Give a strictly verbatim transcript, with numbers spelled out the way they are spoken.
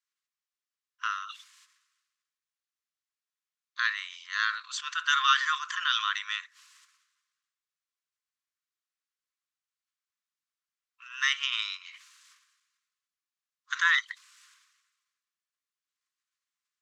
हाँ। अरे यार, उसमें तो दरवाजा होता है ना अलमारी में। नहीं, पता है।